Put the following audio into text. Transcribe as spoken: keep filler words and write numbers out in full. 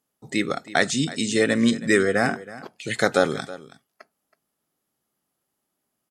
cautiva allí y Jeremy deberá rescatarla.